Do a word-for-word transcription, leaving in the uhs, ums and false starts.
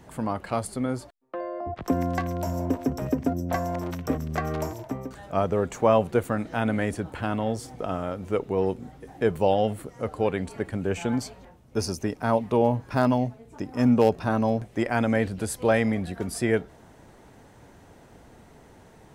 from our customers. Uh, there are twelve different animated panels uh, that will evolve according to the conditions. This is the outdoor panel, the indoor panel. The animated display means you can see it